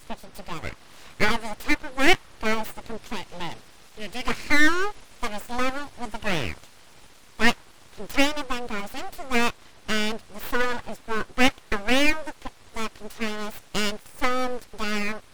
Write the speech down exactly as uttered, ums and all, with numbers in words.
stick it together. Over the top of that goes the complete lid. You dig a hole that is level with the ground. That container then goes into that, and the soil is brought back around the, the containers and formed down